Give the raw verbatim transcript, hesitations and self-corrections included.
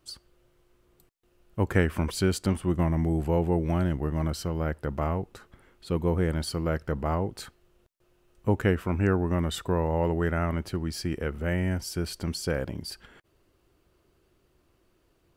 Okay, from systems, we're going to move over one and we're going to select about. So go ahead and select about. Okay, from here, we're going to scroll all the way down until we see advanced system settings.